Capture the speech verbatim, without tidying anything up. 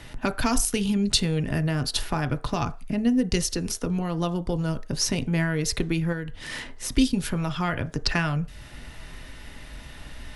A costly hymn tune announced five o'clock, and in the distance the more lovable note of Saint Mary's could be heard, speaking from the heart of the town.